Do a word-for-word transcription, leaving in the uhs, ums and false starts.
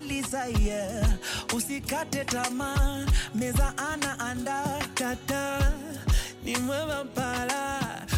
Lizaia, usikate tamaa, meza ana anda tata ni mwema pala.